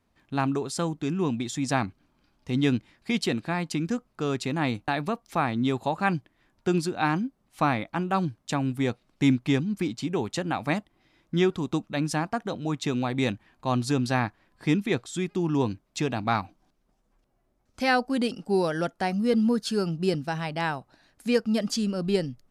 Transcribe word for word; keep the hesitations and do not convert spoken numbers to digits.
làm độ sâu tuyến luồng bị suy giảm. Thế nhưng, khi triển khai chính thức cơ chế này lại vấp phải nhiều khó khăn, từng dự án phải ăn đong trong việc tìm kiếm vị trí đổ chất nạo vét. Nhiều thủ tục đánh giá tác động môi trường ngoài biển còn rườm rà, khiến việc duy tu luồng chưa đảm bảo. Theo quy định của Luật Tài nguyên Môi trường Biển và Hải đảo, việc nhận chìm ở biển